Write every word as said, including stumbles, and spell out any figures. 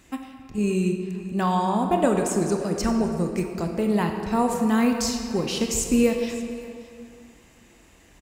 thì nó bắt đầu được sử dụng ở trong một vở kịch có tên là Twelfth Night của Shakespeare.